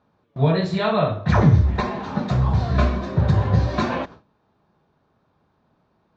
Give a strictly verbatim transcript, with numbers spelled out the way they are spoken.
What is the other?